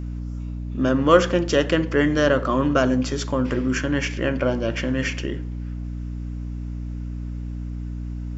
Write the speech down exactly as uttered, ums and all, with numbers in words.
Members can check and print their account balances, contribution history and transaction history.